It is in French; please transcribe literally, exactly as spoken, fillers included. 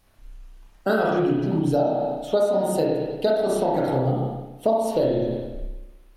un rue de Poulouza, soixante-sept, quatre cent quatre-vingts, Forstfeld